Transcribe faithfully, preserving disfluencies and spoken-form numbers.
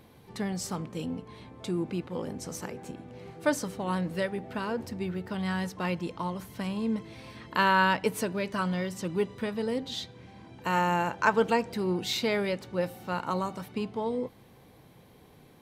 turn something to people in society. First of all, I'm very proud to be recognized by the Hall of Fame. Uh, it's a great honor, it's a great privilege. Uh, I would like to share it with uh, a lot of people.